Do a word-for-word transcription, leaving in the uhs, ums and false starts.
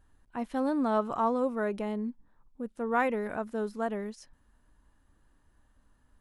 I fell in love all over again with the writer of those letters.